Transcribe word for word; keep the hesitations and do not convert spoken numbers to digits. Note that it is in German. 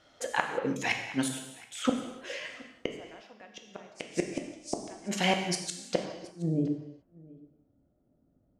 Aber im Verhältnis zu ist er da schon ganz schön weit entwickelt, im Verhältnis zu der